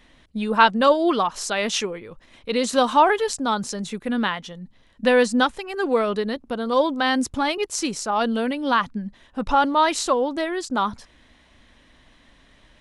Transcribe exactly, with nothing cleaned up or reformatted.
You have no loss, I assure you. It is the horridest nonsense you can imagine. There is nothing in the world in it but an old man's playing at seesaw and learning Latin. Upon my soul, there is not.